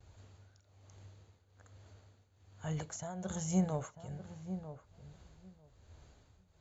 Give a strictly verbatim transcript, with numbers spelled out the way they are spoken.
александр зиновкин